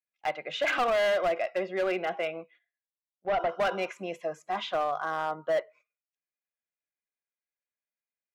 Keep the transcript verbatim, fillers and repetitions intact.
I took a shower. Like, there's really nothing, what, like, what makes me so special. Um, but